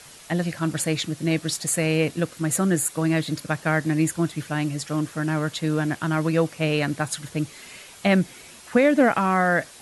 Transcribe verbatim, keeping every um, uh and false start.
a little conversation with the neighbours to say, look, my son is going out into the back garden and he's going to be flying his drone for an hour or two, and, and are we okay, and that sort of thing. Um, where there are